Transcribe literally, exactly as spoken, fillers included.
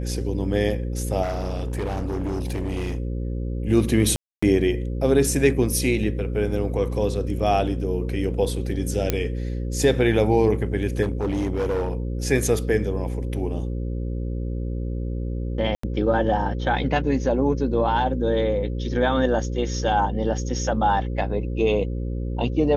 che secondo me sta tirando gli ultimi, gli ultimi sospiri. Avresti dei consigli per prendere un qualcosa di valido che io possa utilizzare sia per il lavoro che per il tempo libero, senza spendere una fortuna? Senti, guarda, ciao, intanto ti saluto Edoardo e ci troviamo nella stessa, nella stessa barca, perché anch'io devo